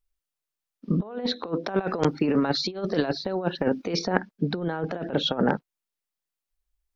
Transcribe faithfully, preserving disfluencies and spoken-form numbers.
Vol escoltar la confirmació de la seva certesa d'una altra persona.